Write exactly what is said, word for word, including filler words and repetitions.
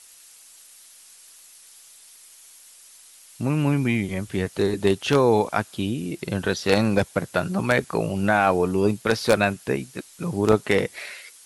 Muy, muy, muy bien, fíjate. De hecho, aquí en recién despertándome con una boluda impresionante y te lo juro que